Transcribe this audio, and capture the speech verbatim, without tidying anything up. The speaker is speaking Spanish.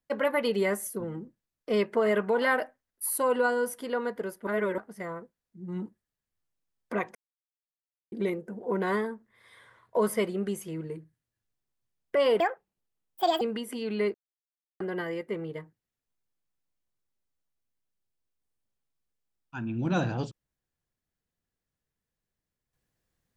¿Qué preferirías tú? Eh, ¿poder volar solo a dos kilómetros por hora? O sea, mm, prácticamente lento o nada. ¿O ser invisible? Pero Sería invisible cuando nadie te mira. A ninguna de las dos.